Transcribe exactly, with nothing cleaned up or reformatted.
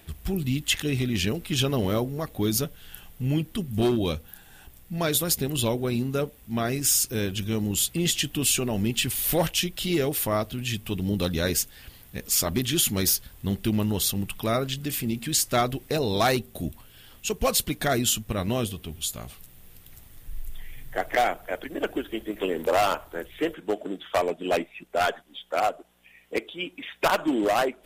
política e religião, que já não é alguma coisa muito boa. Mas nós temos algo ainda mais, é, digamos, institucionalmente forte, que é o fato de todo mundo, aliás, é, saber disso, mas não ter uma noção muito clara de definir que o Estado é laico. O senhor pode explicar isso para nós, doutor Gustavo? Cacá, a primeira coisa que a gente tem que lembrar, é sempre bom quando a gente fala de laicidade do Estado, é que Estado laico